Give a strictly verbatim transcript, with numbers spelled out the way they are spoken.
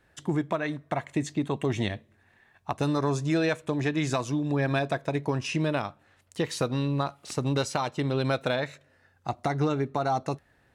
vypadají prakticky totožně. A ten rozdíl je v tom, že když zazoomujeme, tak tady končíme na těch sedmdesáti milimetrech a takhle vypadá ta